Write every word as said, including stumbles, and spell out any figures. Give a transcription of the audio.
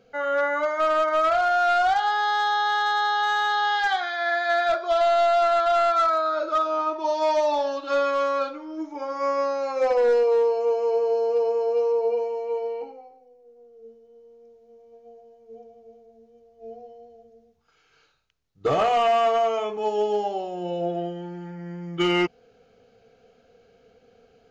D'un monde